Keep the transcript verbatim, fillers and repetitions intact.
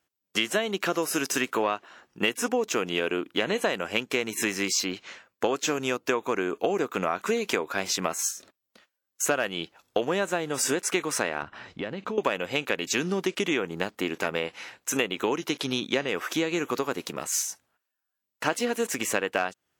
自在に稼働するつり子は、熱膨張による屋根材の変形に追随し、膨張によって起こる応力の悪影響を回避します。さらに、母屋材の据え付け誤差や屋根勾配の変化に順応できるようになっているため、常に合理的に屋根を吹き上げることができます。立ち派継ぎされた